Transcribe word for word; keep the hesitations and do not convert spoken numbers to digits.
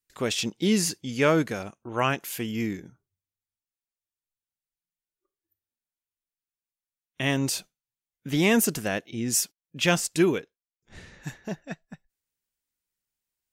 Question, is yoga right for you? And the answer to that is just do it.